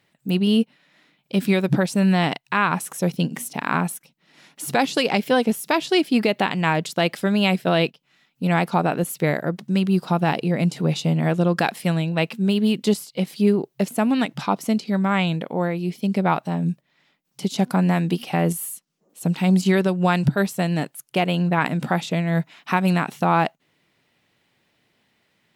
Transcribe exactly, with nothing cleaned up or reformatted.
Maybe if you're the person that asks or thinks to ask, especially, I feel like, especially if you get that nudge, like for me, I feel like, you know, I call that the spirit, or maybe you call that your intuition or a little gut feeling. Like maybe just if you, if someone like pops into your mind or you think about them, to check on them, because sometimes you're the one person that's getting that impression or having that thought.